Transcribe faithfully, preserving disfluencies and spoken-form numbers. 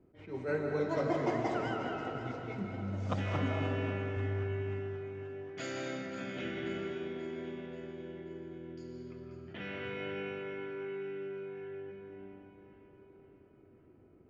I feel very welcome to you.